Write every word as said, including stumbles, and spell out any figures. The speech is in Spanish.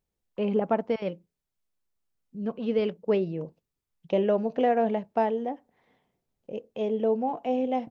Es la parte del, no, y del cuello. Que el lomo, claro, es la espalda. eh, El lomo es la